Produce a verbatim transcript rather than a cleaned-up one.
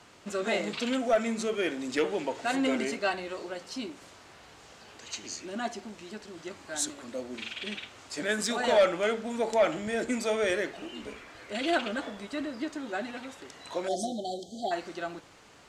Nzobere. Utumirwa n'inzobere ni ngiye ugomba kuvuga. Kandi n'indi kiganiro urakizi. Ndakizi. Na naki kubwiye icyo turi ugiye kuganira. Sekunda buri. Cyane nzi uko abantu bari bwumva ko abantu meye nk'inzobere kumbe. Yaje ntabwo nakubwiye icyo turi kuganira hose. Komeza nabiguhaye kugira ngo